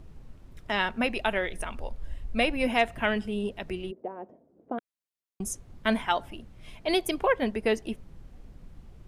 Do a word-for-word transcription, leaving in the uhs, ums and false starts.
Uh, maybe other example. Maybe you have currently a belief that fun is unhealthy. And it's important because if